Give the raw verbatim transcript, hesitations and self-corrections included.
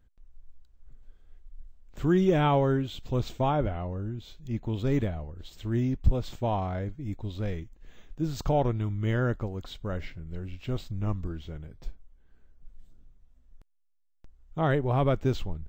Three hours plus five hours equals eight hours. Three plus five equals eight. This is called a numerical expression. There's just numbers in it. All right, well, how about this one?